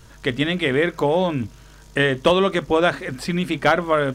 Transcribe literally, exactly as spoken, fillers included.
que tienen que ver con eh, todo lo que pueda significar